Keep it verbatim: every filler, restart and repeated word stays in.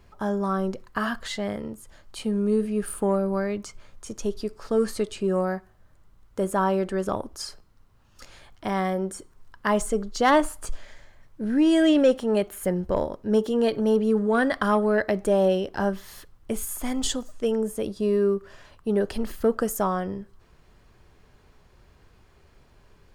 aligned actions to move you forward, to take you closer to your desired results. And I suggest really making it simple, making it maybe one hour a day of essential things that you, you know, can focus on.